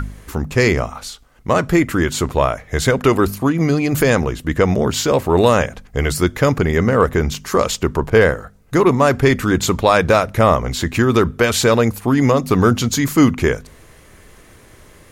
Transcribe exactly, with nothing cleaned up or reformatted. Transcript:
from chaos. My Patriot Supply has helped over three million families become more self-reliant and is the company Americans trust to prepare. Go to my patriot supply dot com and secure their best-selling three-month emergency food kit.